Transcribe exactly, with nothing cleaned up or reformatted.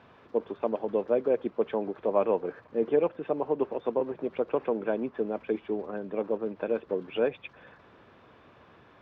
transportu samochodowego, jak i pociągów towarowych. Kierowcy samochodów osobowych nie przekroczą granicy na przejściu drogowym Terespol-Brześć.